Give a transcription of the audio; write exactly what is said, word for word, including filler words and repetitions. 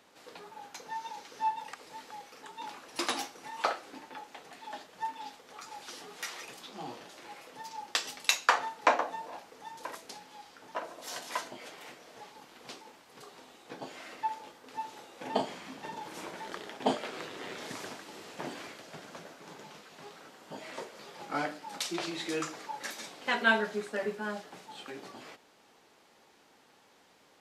Alright, E T's good. Capnography's thirty-five. Sweet.